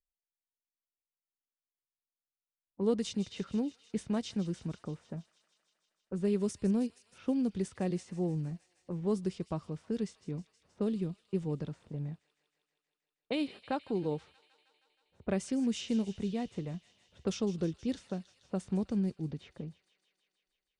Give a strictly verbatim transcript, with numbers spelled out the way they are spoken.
Лодочник чихнул и смачно высморкался. За его спиной шумно плескались волны, в воздухе пахло сыростью, солью и водорослями. «Эй, как улов?» — спросил мужчина у приятеля, что шел вдоль пирса со смотанной удочкой.